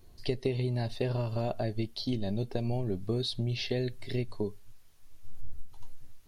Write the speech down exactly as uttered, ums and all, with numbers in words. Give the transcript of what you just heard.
Caterina Ferrara avec qui il a notamment le boss Michel Greco.